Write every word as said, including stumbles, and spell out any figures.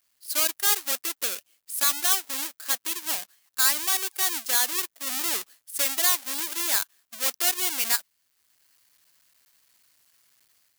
ᱥᱚᱨᱠᱟᱨ ᱦᱚᱛᱮᱛᱮ ᱥᱟᱢᱲᱟᱣ ᱦᱩᱭᱩᱜ ᱠᱷᱟᱹᱛᱤᱨ ᱦᱚᱸ ᱟᱭᱢᱟ ᱞᱮᱠᱟᱱ ᱡᱟᱹᱨᱩᱲ ᱠᱩᱢᱲᱩ ᱥᱮᱸᱫᱽᱨᱟ ᱦᱩᱭᱩᱜ ᱨᱮᱭᱟᱜ ᱵᱚᱛᱚᱨ ᱨᱮ ᱢᱮᱱᱟᱜ